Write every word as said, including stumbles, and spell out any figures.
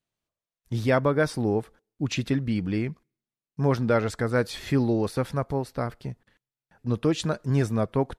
Я богослов, учитель Библии, можно даже сказать философ на полставки, но точно не знаток